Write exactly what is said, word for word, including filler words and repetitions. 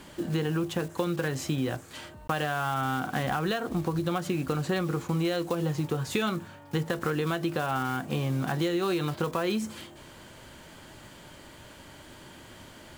de la lucha contra el SIDA. Para eh, hablar un poquito más y conocer en profundidad cuál es la situación de esta problemática en, al día de hoy en nuestro país,